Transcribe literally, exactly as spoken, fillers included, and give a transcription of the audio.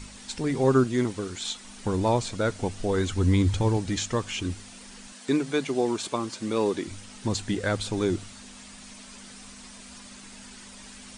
vastly ordered universe, where loss of equipoise would mean total destruction, individual responsibility must be absolute.